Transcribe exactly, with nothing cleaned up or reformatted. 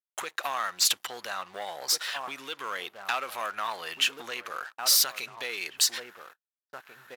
quick arms to pull down walls. We liberate, out of our knowledge, labor, sucking babes.